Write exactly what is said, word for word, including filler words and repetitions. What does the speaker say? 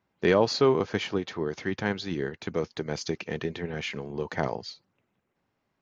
They also officially tour three times a year to both domestic and international locales.